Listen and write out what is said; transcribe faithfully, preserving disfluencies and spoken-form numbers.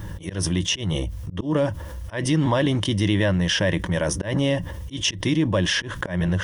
и развлечений, дура, один маленький деревянный шарик мироздания и четыре больших каменных